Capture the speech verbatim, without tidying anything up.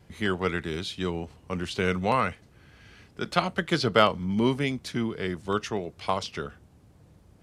hear what it is, you'll understand why. The topic is about moving to a virtual posture.